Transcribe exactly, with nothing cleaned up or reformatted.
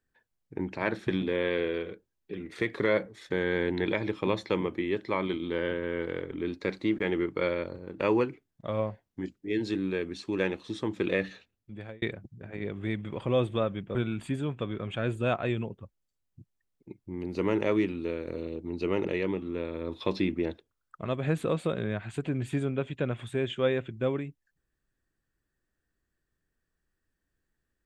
انت عارف ال- الفكرة في ان الاهلي خلاص لما بيطلع لل- للترتيب، يعني بيبقى الاول، اه، مش بينزل بسهولة يعني، خصوصا في الاخر. دي حقيقة دي حقيقة بي- بيبقى خلاص بقى، بيبقى في السيزون فبيبقى مش عايز يضيع أي نقطة. من زمان قوي ال- من زمان ايام ال- الخطيب يعني. أنا بحس أصلا يعني، حسيت إن السيزون ده فيه تنافسية شوية في الدوري.